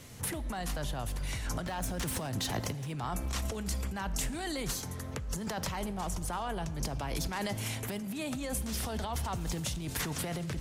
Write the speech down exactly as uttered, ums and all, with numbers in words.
Flugmeisterschaft. Und da ist heute Vorentscheid in Hema. Und natürlich sind da Teilnehmer aus dem Sauerland mit dabei. Ich meine, wenn wir hier es nicht voll drauf haben mit dem Schneepflug, wer denn